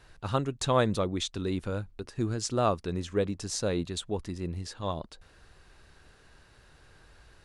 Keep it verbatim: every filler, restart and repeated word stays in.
A hundred times I wished to leave her, but who has loved and is ready to say just what is in his heart?